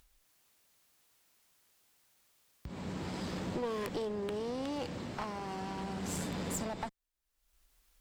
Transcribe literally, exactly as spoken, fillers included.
Nah ini uh, selepas